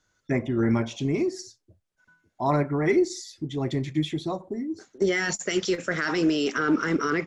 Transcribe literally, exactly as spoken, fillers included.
Thank you very much, Janice. Anna Grace, would you like to introduce yourself, please? Yes, thank you for having me. Um, I'm Anna